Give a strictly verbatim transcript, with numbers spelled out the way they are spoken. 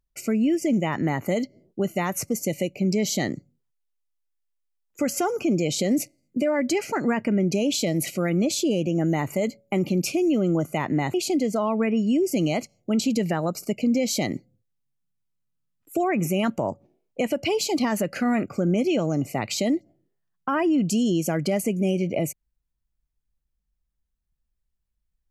for using that method with that specific condition. For some conditions, there are different recommendations for initiating a method and continuing with that method. The patient is already using it when she develops the condition. For example, if a patient has a current chlamydial infection, I U Ds are designated as